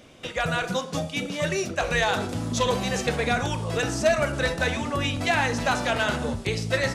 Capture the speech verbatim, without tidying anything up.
Ganar con tu quinielita real. Solo tienes que pegar uno, del cero al treinta y uno y ya estás ganando. Estrés